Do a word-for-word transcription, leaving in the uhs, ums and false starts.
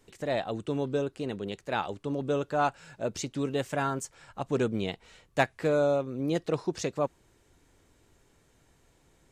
některé automobilky nebo některá automobilka při Tour de France a podobně, tak mě trochu překvapuje.